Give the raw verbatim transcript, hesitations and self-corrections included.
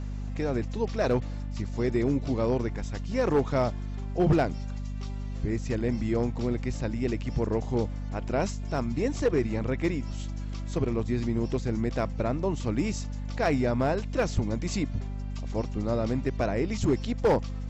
queda del todo claro si fue de un jugador de casaquilla roja o blanca. Pese al envión con el que salía el equipo rojo, atrás también se verían requeridos. Sobre los diez minutos el meta Brandon Solís caía mal tras un anticipo. Afortunadamente para él y su equipo,